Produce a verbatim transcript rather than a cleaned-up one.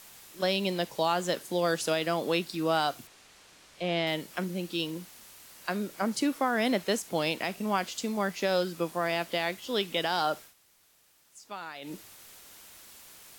laying in the closet floor so I don't wake you up. And I'm thinking, I'm I'm too far in at this point. I can watch two more shows before I have to actually get up. It's fine.